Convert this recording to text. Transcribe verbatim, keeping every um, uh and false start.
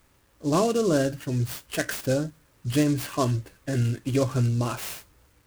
Lauda led from Scheckter, James Hunt and Jochen Mass.